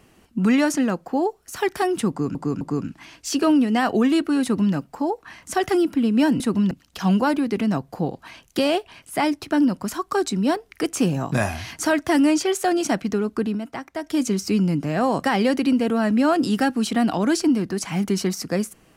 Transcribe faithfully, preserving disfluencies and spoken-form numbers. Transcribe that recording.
물엿을 넣고 설탕 조금, 조금, 식용유나 올리브유 조금 넣고 설탕이 풀리면 조금 견과류들을 넣고 깨, 쌀, 투박 넣고 섞어주면 끝이에요. 네. 설탕은 실선이 잡히도록 끓이면 딱딱해질 수 있는데요. 아까 알려드린 대로 하면 이가 부실한 어르신들도 잘 드실 수가 있습니다.